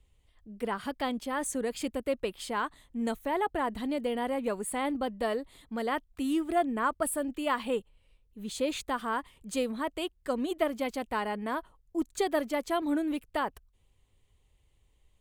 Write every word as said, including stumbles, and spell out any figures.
ग्राहकांच्या सुरक्षिततेपेक्षा नफ्याला प्राधान्य देणाऱ्या व्यवसायांबद्दल मला तीव्र नापसंती आहे, विशेषतः जेव्हा ते कमी दर्जाच्या तारांना उच्च दर्जाच्या म्हणून विकतात.